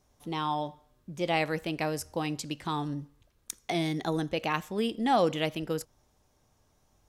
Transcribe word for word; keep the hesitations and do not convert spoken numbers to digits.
Now, did I ever think I was going to become an Olympic athlete? No. Did I think it was